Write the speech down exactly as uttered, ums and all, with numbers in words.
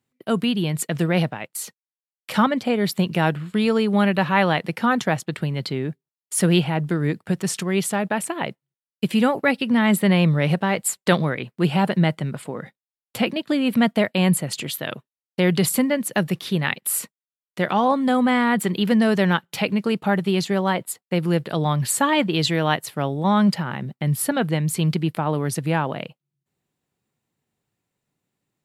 obedience of the Rehabites. Commentators think God really wanted to highlight the contrast between the two, so he had Baruch put the stories side by side. If you don't recognize the name Rehabites, don't worry, we haven't met them before. Technically, we've met their ancestors, though. They're descendants of the Kenites. They're all nomads, and even though they're not technically part of the Israelites, they've lived alongside the Israelites for a long time, and some of them seem to be followers of Yahweh.